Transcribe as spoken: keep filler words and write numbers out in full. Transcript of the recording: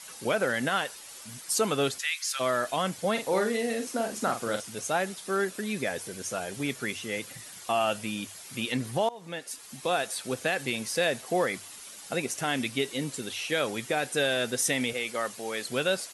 whether or not some of those takes are on point, or it's not. It's not for us to decide. It's for for you guys to decide. We appreciate uh, the the involvement. But with that being said, Corey, I think it's time to get into the show. We've got uh, the Sammy Hagar boys with us.